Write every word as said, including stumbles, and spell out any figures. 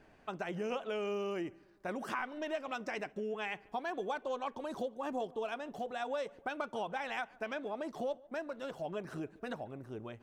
กำลังใจเยอะเลยแต่ลูกค้ามันไม่ได้กำลังใจจากกูไงพอแม่งบอกว่าตัวน็อตเขาไม่ครบกูให้หกตัวแล้วแม่งครบแล้วเว้ยแม่งประกอบได้แล้วแต่แม่งบอกว่าไม่ครบแม่งจะขอเงินคืนแม่งจะขอเงินคืนเว้ย